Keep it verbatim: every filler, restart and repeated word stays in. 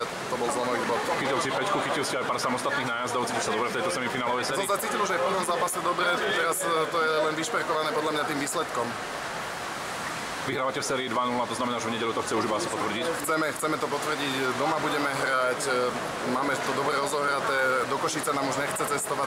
To bol zlomový bod. Chytil si päťku, chytil si aj pár samostatných nájazdov, cítiš sa dobre v tejto semifinálovej sérii? Som sa cítil už aj v prvom zápase dobre, teraz to je len vyšperkované podľa mňa tým výsledkom. Vyhrávate v sérii dva nula, to znamená, že v nedeľu to chce už iba asi potvrdiť? Chceme, chceme to potvrdiť, doma budeme hrať, máme to dobre rozohraté, do Košice nám už nechce cestovať.